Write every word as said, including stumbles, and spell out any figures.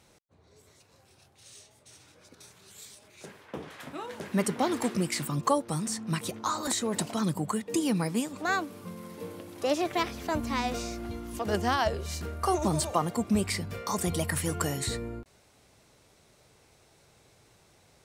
Met de pannenkoekmixer van Koopmans maak je alle soorten pannenkoeken die je maar wil. Mam, deze krijg je van het huis. Van het huis? Koopmans pannenkoekmixen. Altijd lekker veel keus.